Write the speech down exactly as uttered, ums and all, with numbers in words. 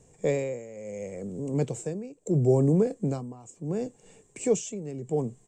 Ε, με το Θέμη κουμπώνουμε να μάθουμε ποιος είναι λοιπόν